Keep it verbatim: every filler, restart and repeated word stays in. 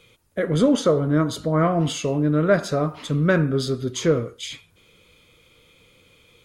It was also announced by Armstrong in a letter to members of the church.